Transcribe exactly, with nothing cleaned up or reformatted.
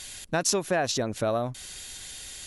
Not so fast, young fellow.